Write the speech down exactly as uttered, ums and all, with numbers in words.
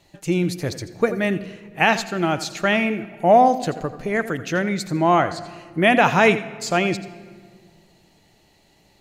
Teams test equipment, astronauts train, all to prepare for journeys to Mars. Amanda Hite, Science